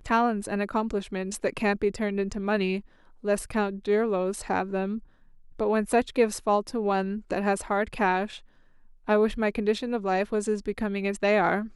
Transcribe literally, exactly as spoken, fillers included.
talents and accomplishments that can't be turned into money, lest Count Dirlos have them. But when such gifts fall to one that has hard cash, I wish my condition of life was as becoming as they are.